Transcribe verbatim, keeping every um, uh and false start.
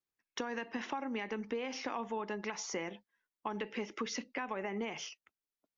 Doedd y perfformiad yn bell o fod yn glasur, ond y peth pwysicaf oedd ennill.